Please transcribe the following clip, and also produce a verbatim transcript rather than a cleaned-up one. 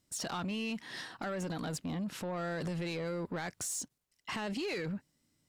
to Ami, our resident lesbian, for the video Rex. Have you